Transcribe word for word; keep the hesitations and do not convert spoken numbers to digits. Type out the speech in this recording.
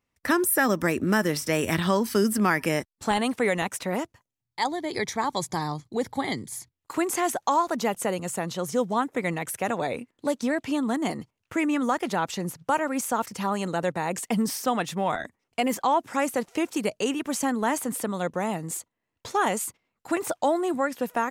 Come celebrate Mother's Day at Whole Foods Market. Planning for your next trip? Elevate your travel style with Quince. Quince has all the jet-setting essentials you'll want for your next getaway, like European linen, premium luggage options, buttery soft Italian leather bags, and so much more. And is all priced at fifty to eighty percent less than similar brands. Plus, Quince only works with factories